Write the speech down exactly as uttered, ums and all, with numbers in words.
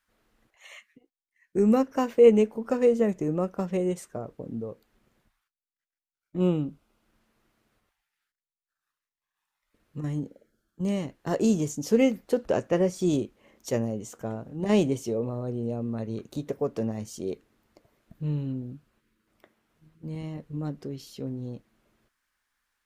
馬カフェ、猫カフェじゃなくて馬カフェですか、今度。うん。まあ、ね、あ、いいですね。それちょっと新しいじゃないですか。ないですよ、周りにあんまり。聞いたことないし。うん。ね、馬と一緒に。